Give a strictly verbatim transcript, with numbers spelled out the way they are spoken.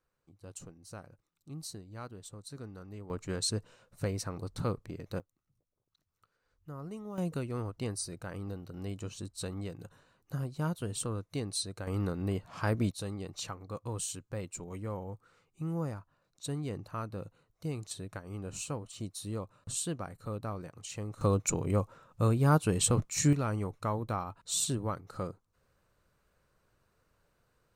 的存在了。因此鸭嘴兽这个能力我觉得是非常的特别的。那另外一个拥有电磁感应的能力就是睁眼了。那鸭嘴兽的电磁感应能力还比睁眼强个二十倍左右哦。因为啊，睁眼它的电磁感应的受器只有四百颗到两千颗左右，而鸭嘴兽居然有高达四万颗。